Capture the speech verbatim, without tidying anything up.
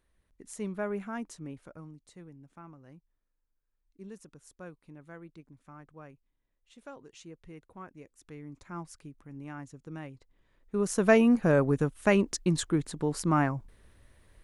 It seemed very high to me for only two in the family. Elizabeth spoke in a very dignified way. She felt that she appeared quite the experienced housekeeper in the eyes of the maid, who was surveying her with a faint, inscrutable smile.